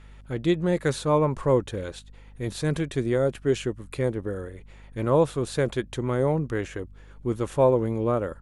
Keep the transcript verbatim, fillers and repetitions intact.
I did make a solemn protest, and sent it to the Archbishop of Canterbury, and also sent it to my own bishop with the following letter.